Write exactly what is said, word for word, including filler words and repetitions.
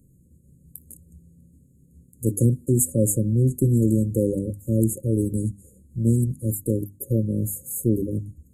The campus has a multi-million dollar ice arena named after Thomas Sullivan.